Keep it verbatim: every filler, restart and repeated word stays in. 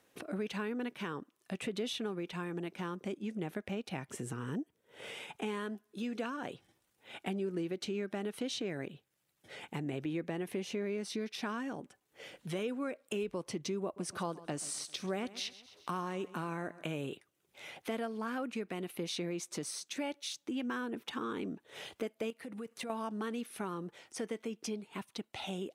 a retirement account, a traditional retirement account that you've never paid taxes on, and you die, and you leave it to your beneficiary. And maybe your beneficiary is your child. They were able to do what was called a stretch I R A that allowed your beneficiaries to stretch the amount of time that they could withdraw money from so that they didn't have to pay